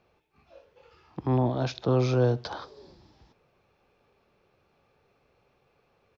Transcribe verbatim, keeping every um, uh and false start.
ну а что же это